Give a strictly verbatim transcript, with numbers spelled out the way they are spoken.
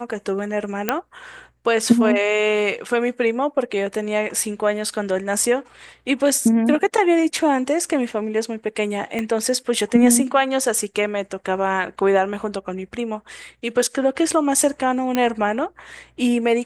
que tuve un hermano, pues Ujú, fue, fue mi primo porque yo tenía cinco años cuando él nació. Y pues ujú, creo que te había dicho antes que mi familia es muy pequeña. Entonces pues yo tenía ujú, cinco años, así que me tocaba cuidarme junto con mi primo. Y pues creo que es lo más cercano a un hermano. Y me di